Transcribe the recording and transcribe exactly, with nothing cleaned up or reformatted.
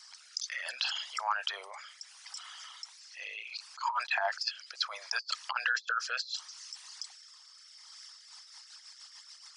And you want to do a contact between this undersurface